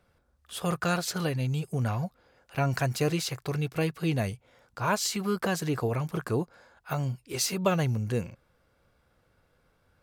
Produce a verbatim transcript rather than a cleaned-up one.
सरकार सोलायनायनि उनाव रांखान्थियारि सेक्टरनिफ्राय फैनाय गासिबो गाज्रि खौरांफोरखौ आं एसे बानाय मोनदों।